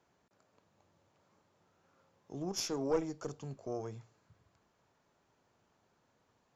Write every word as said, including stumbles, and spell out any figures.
лучшее у ольги картунковой